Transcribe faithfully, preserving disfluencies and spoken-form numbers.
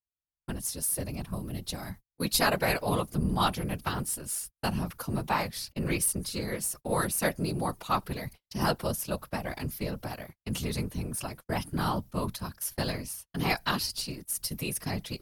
when it's just sitting at home in a jar. We chat about all of the modern advances that have come about in recent years, or certainly more popular, to help us look better and feel better, including things like retinol, Botox, fillers, and how attitudes to these kind of treatments